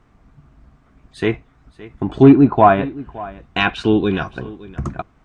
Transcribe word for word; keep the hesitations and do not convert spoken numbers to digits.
See? Completely quiet. Absolutely nothing.